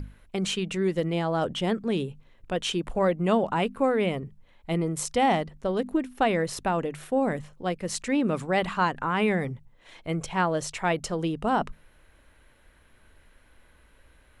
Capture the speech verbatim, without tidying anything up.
And she drew the nail out gently, but she poured no ichor in, and instead the liquid fire spouted forth like a stream of red-hot iron, and Talus tried to leap up,